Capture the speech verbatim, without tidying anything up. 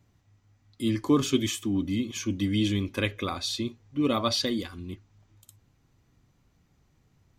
Il corso di studi, suddiviso in tre classi, durava sei anni.